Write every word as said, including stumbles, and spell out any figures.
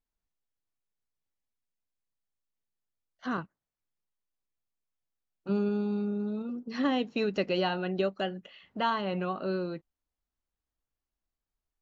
ค่ะอืมใช่ฟิลจักรยานมันยกกันได้อะเนาะเออ